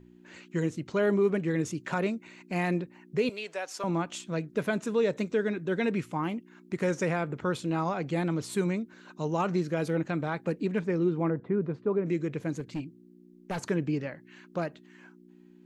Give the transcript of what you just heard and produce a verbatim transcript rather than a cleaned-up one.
You're going to see player movement. You're going to see cutting, and they need that so much. Like defensively, I think they're going to they're going to be fine because they have the personnel. Again, I'm assuming a lot of these guys are going to come back, but even if they lose one or two, they're still going to be a good defensive team. That's going to be there. But